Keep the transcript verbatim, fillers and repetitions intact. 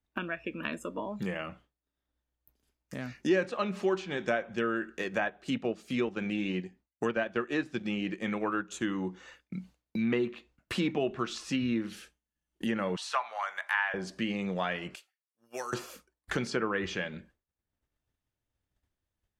unrecognizable. Yeah. Yeah. Yeah, it's unfortunate that there that people feel the need, or that there is the need in order to make people perceive, you know, someone as being like worth consideration.